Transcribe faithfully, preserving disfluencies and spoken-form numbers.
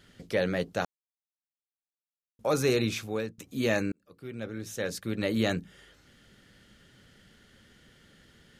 megy. Tehát azért is volt ilyen a Kürne Brüsszel, Kürne ilyen